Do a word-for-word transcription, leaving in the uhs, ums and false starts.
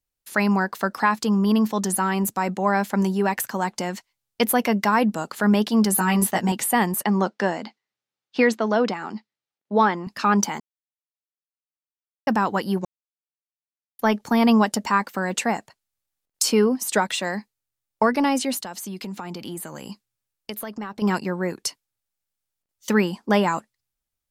Framework for Crafting Meaningful Designs by Bora from the U X Collective. It's like a guidebook for making designs that make sense and look good. Here's the lowdown. one. Content. About what you want. Like planning what to pack for a trip. two. Structure. Organize your stuff so you can find it easily. It's like mapping out your route. three. Layout.